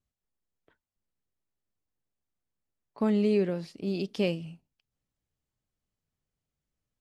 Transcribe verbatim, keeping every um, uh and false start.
Con libros. ¿Y, y qué?